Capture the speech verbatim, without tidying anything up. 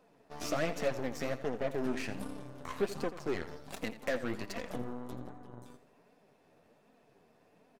Science has an example of evolution, crystal clear in every detail.